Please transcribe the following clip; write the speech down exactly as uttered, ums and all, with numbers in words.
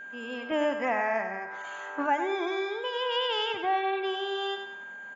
இடுக வல்லீரணி